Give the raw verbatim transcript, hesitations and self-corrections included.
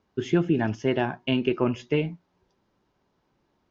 La institució financera en què consta?